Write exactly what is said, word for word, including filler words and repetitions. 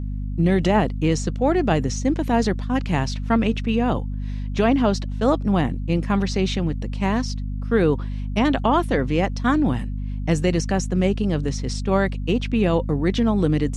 Nerdette is supported by the Sympathizer podcast from H B O. Join host Philip Nguyen in conversation with the cast, crew, and author Viet Thanh Nguyen as they discuss the making of this historic H B O original limited